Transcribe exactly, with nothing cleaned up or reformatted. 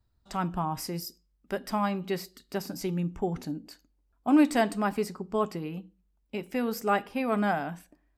Time passes, but time just doesn't seem important. On return to my physical body, it feels like here on earth,